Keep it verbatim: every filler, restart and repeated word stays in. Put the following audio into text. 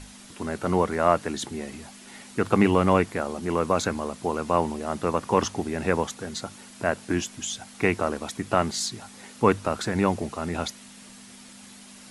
nuoria aatelismiehiä, jotka milloin oikealla, milloin vasemmalla puolen vaunuja antoivat korskuvien hevostensa, päät pystyssä, keikailevasti tanssia, voittaakseen jonkunkaan ihasta